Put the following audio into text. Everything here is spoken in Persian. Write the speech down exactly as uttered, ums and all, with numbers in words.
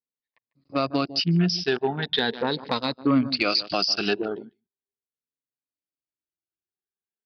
و با تیم سوم جدول فقط دو امتیاز فاصله داریم.